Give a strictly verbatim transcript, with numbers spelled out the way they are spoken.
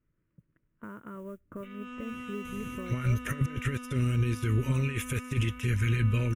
Are our commuters ready for One that? Private restaurant is the only facility available